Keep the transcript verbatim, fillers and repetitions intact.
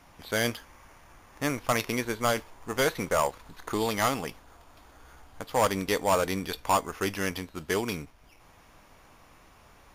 concerned. And the funny thing is there's no reversing valve, it's cooling only. That's why I didn't get why they didn't just pipe refrigerant into the building